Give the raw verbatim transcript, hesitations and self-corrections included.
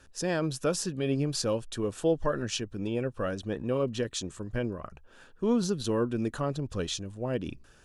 Sams, thus admitting himself to a full partnership in the enterprise, met no objection from Penrod, who was absorbed in the contemplation of Whitey.